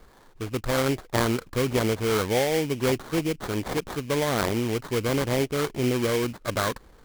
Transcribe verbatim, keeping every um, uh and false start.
was the parent and progenitor of all the great frigates and ships of the line which were then at anchor in the roads about